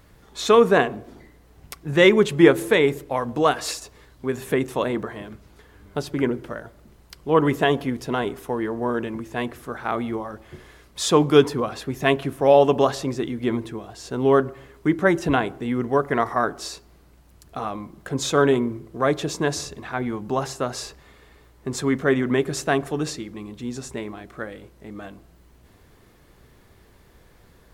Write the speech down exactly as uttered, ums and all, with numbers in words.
So then, they which be of faith are blessed with faithful Abraham. Let's begin with prayer. Lord, we thank you tonight for your word, and we thank you for how you are so good to us. We thank you for all the blessings that you've given to us. And Lord, we pray tonight that you would work in our hearts um, concerning righteousness and how you have blessed us. And so we pray that you would make us thankful this evening. In Jesus' name I pray, amen.